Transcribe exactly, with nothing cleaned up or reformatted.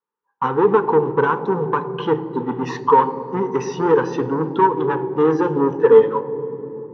Aveva comprato un pacchetto di biscotti e si era seduto in attesa del treno.